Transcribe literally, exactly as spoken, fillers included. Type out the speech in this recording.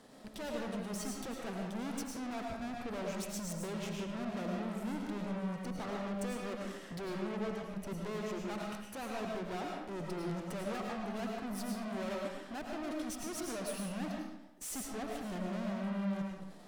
Dans le cadre du dossier Qatargate, on apprend que la justice belge demande la levée de l'immunité parlementaire de l'eurodéputé belge Marc Tarabella et de l'italien Andrea Cozzolino. Ma première question, c'est la suivante. C'est quoi finalement l'immunité ?